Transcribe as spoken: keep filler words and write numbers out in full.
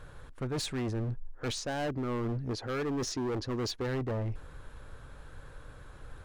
For this reason, her sad moan is heard in the sea until this very day.